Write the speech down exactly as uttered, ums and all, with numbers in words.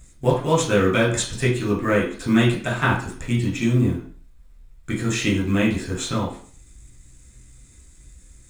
What was there about this particular break to make it the hat of Peter Junior? Because she had made it herself.